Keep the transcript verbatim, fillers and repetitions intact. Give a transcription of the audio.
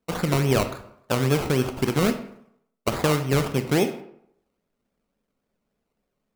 После маньяк. Он вышел из тюрьмы, пошел в елки гуль.